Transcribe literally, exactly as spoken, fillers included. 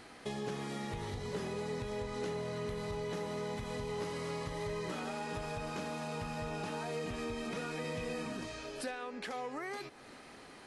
Down Corridor.